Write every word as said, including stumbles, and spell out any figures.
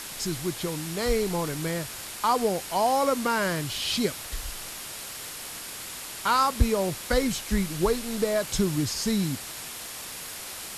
with your name on it, man. I want all of mine shipped. I'll be on Faith Street waiting there to receive.